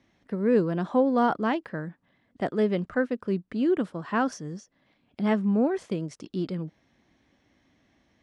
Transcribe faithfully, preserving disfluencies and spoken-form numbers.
Guru and a whole lot like her that live in perfectly beautiful houses and have more things to eat and